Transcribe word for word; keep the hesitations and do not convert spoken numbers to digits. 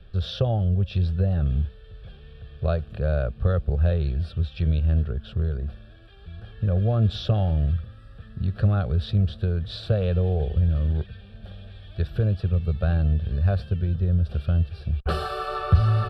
The song which is them, like uh, Purple Haze was Jimi Hendrix, really. You know, one song you come out with seems to say it all, you know, definitive of the band. It has to be Dear Mister Fantasy.